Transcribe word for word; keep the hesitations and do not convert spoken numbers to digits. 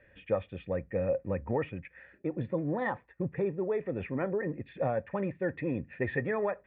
justice like uh, like Gorsuch. It was the left who paved the way for this. Remember, in it's uh, twenty thirteen, they said, you know what?